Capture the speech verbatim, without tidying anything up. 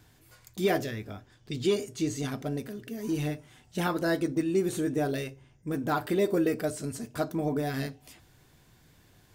किया जाएगा। तो ये चीज़ यहाँ पर निकल के आई है। यहाँ बताया कि दिल्ली विश्वविद्यालय में दाखिले को लेकर संशय खत्म हो गया है।